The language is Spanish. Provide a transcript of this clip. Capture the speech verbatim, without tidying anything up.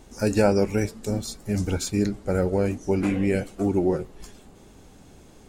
Hallado restos en Brasil, Paraguay, Bolivia, Uruguay.